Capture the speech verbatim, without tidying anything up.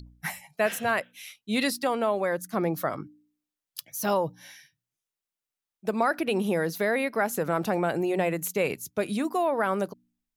That's not, you just don't know where it's coming from. So the marketing here is very aggressive, and I'm talking about in the United States, but you go around the